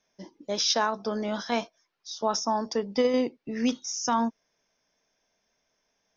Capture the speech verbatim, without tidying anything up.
Les Chardonnerets, soixante-deux, huit cent.